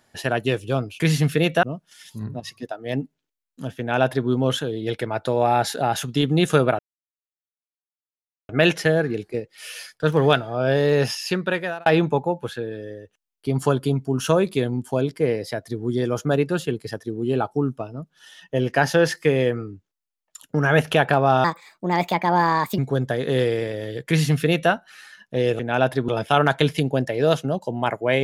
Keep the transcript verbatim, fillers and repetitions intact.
será Geoff Johns. Crisis Infinita, ¿no? Mm. Así que también al final atribuimos, y el que mató a, a Subdivny fue Brad Meltzer, y el que... Entonces, pues bueno, eh, siempre quedará ahí un poco, pues, eh, quién fue el que impulsó y quién fue el que se atribuye los méritos y el que se atribuye la culpa, ¿no? El caso es que una vez que acaba... Una vez que acaba... cincuenta, eh, Crisis Infinita, eh, al final atribu- lanzaron aquel cincuenta y dos, ¿no? Con Mark Waid